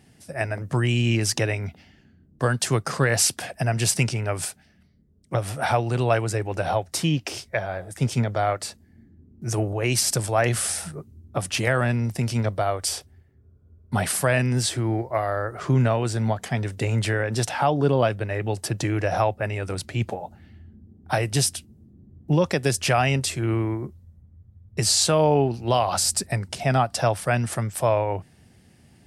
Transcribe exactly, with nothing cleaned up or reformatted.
and then Bree is getting burnt to a crisp. And I'm just thinking of of how little I was able to help Teak, uh, thinking about the waste of life of Jaren, thinking about my friends who are, who knows in what kind of danger, and just how little I've been able to do to help any of those people. I just look at this giant who is so lost and cannot tell friend from foe,